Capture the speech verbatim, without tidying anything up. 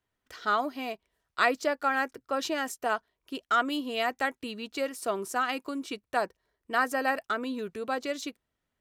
हांव हें, आयच्या काळांत कशें आसता की आमी हें आतां टिवीचेर सोंग्सा आयकून शिकतात ना जाल्यार आमी युट्यूबाचेर शिक